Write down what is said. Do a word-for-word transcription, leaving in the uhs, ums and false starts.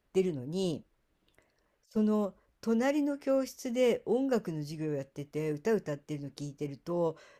てるのに、その隣の教室で音楽の授業やってて歌歌ってるの聞いてると、